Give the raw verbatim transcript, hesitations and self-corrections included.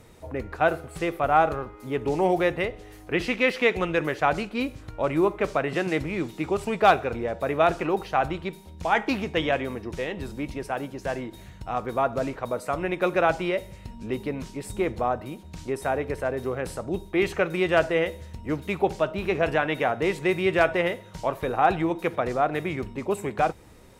अपने घर से फरार ये दोनों हो गए थे। ऋषिकेश के एक मंदिर में शादी की और युवक के परिजन ने भी युवती को स्वीकार कर लिया है। परिवार के लोग शादी की पार्टी की तैयारियों में जुटे हैं, जिस बीच ये सारी की सारी विवाद वाली खबर सामने निकल कर आती है। लेकिन इसके बाद ही ये सारे के सारे जो है सबूत पेश कर दिए जाते हैं, युवती को पति के घर जाने के आदेश दे दिए जाते हैं और फिलहाल युवक के परिवार ने भी युवती को स्वीकार